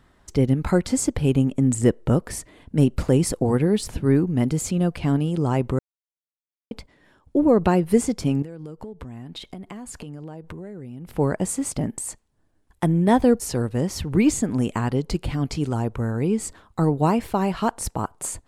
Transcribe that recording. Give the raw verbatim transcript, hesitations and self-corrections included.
in participating in Zip Books may place orders through Mendocino County Library or by visiting their local branch and asking a librarian for assistance. Another service recently added to county libraries are Wi-Fi hotspots.